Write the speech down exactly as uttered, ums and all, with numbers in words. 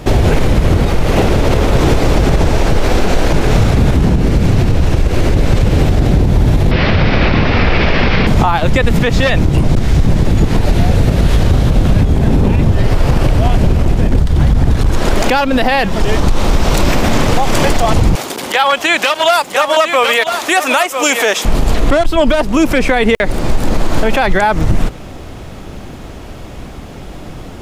All right, let's get this fish in. Got him in the head. Got one too, doubled up, doubled up over here. He has a nice bluefish. Personal best bluefish right here. Let me try to grab him.